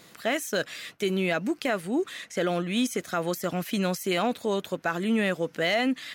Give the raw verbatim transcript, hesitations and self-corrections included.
presse tenu à Bukavu. Selon lui, ces travaux seront financés entre autres par l'Union européenne,